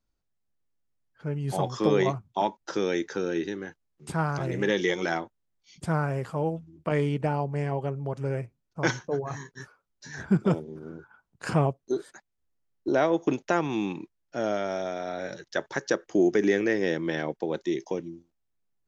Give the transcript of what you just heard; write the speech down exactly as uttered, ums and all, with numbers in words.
เคยมีอยู่อ๋อเคสองตัวยอ๋อเคยเคยใช่ไหมอืมใช่ตอนนี้ไม่ได้เลี้ยงแล้วใช่เขาอืมไปดาวแมวกันหมดเลยสองตัว โอ้ ครับแล้วคุณตั้มเอ่อจับพัดจับผูไปเลี้ยงได้ไงแมวปกติคน